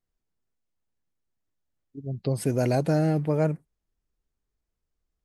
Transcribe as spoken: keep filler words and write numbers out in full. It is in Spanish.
Entonces da lata pagar.